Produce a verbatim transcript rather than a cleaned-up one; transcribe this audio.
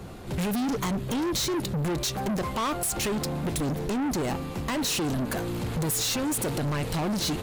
reveal an ancient bridge in the Palk Strait between India and Sri Lanka. This shows that the mythology